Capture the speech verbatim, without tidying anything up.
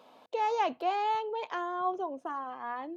แกอย่าแกล้ง ไม่เอา สงสาร